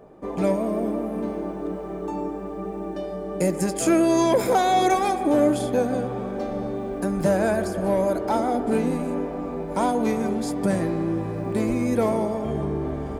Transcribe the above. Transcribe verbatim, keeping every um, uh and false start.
Lord, it's a true heart of worship, and that's what I bring. I will spend it all